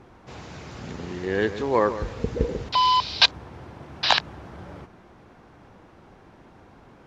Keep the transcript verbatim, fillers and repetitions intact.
Get to work.